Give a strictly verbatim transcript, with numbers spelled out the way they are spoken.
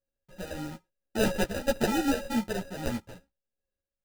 Impresionante.